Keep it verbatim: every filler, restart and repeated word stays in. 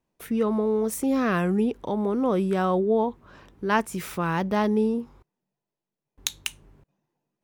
fi ọmọ wọn sí àárín, ọmọ náà ya ọwọ́ láti fà á dání.